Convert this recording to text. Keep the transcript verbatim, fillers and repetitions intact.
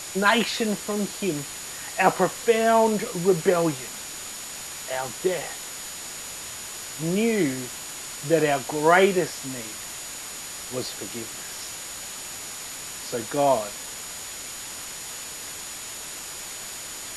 nation from him, our profound rebellion, our death, knew that our greatest need was forgiveness. So God